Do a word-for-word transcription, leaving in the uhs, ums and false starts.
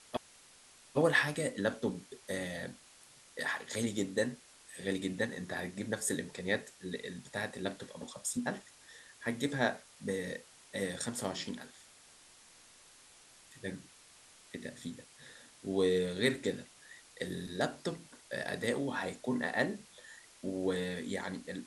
أول حاجة اللابتوب آآ ح غالي جدًا، غالي جدًا، أنت هتجيب نفس الإمكانيات ال ال بتاعة اللابتوب أبو خمسين ألف هتجيبها ب آآ خمسة وعشرين ألف. تمام، في تقفيلة، وغير كده اللابتوب أ أداؤه هيكون أقل، ويعني ال